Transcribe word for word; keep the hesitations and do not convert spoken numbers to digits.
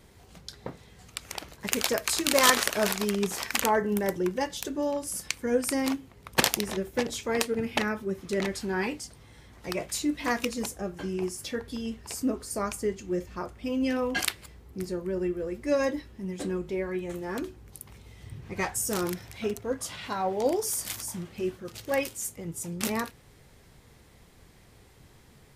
I picked up two bags of these Garden Medley vegetables, frozen. These are the French fries we're going to have with dinner tonight. I got two packages of these turkey smoked sausage with jalapeno. These are really, really good, and there's no dairy in them. I got some paper towels, some paper plates, and some napkins.